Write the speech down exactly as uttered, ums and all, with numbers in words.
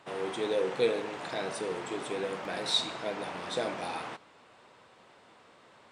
我觉得我个人看的时候，我就觉得蛮喜欢的，好像把